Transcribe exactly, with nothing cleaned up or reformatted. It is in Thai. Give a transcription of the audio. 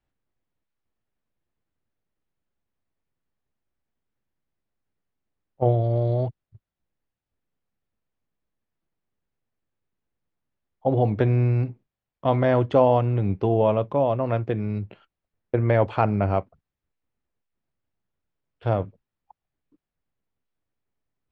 อ๋อของผมเป็นเอ่อแมวจรหนึ่งตัวแล้วก็นอกนั้นเป็นเป็นแมวพันธุ์นะครับครับ